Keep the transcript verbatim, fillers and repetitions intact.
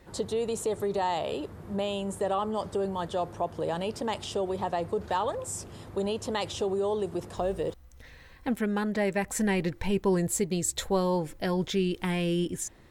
To do this every day means that I'm not doing my job properly. I need to make sure we have a good balance. We need to make sure we all live with COVID. And from Monday, vaccinated people in Sydney's twelve L G As